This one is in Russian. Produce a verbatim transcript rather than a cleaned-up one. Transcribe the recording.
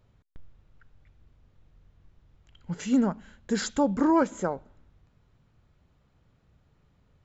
афина ты что бросил